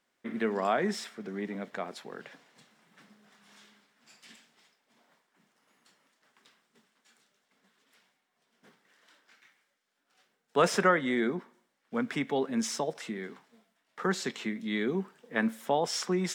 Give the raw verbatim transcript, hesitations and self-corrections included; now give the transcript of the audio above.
You to rise for the reading of God's word. Blessed are you when people insult you, persecute you, and falsely